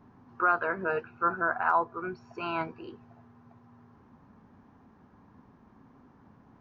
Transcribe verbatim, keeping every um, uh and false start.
Brotherhood for her album "Sandy".